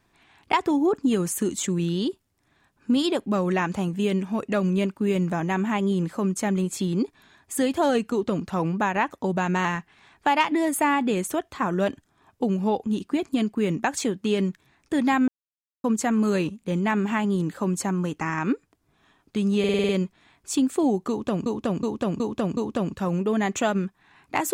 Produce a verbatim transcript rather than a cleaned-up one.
đã thu hút nhiều sự chú ý. Mỹ được bầu làm thành viên Hội đồng Nhân quyền vào năm hai nghìn không trăm lẻ chín dưới thời cựu Tổng thống Barack Obama và đã đưa ra đề xuất thảo luận ủng hộ nghị quyết nhân quyền Bắc Triều Tiên từ năm hai nghìn không trăm mười đến năm hai nghìn không trăm mười tám. Tuy nhiên, chính phủ cựu tổng cựu tổng cựu tổng cựu tổng cựu tổng thống Donald Trump đã